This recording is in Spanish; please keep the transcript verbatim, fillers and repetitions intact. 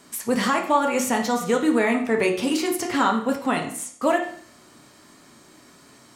With high-quality essentials you'll be wearing for vacations to come with Quince. Go to